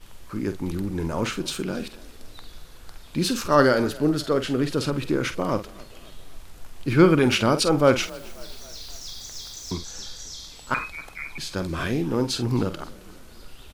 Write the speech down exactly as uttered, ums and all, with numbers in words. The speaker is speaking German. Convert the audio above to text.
Evakuierten Juden in Auschwitz vielleicht? Diese Frage eines bundesdeutschen Richters habe ich dir erspart. Ich höre den Staatsanwalt... Ist der Mai neunzehnhundertacht?